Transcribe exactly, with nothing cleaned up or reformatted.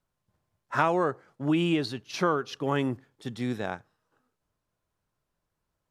How are we as a church going to do that?